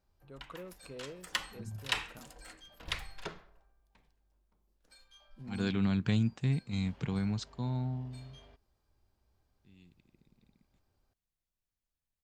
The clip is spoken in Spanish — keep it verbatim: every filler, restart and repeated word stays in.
Yo creo que es este de acá. A ver, del uno al veinte, eh, probemos con...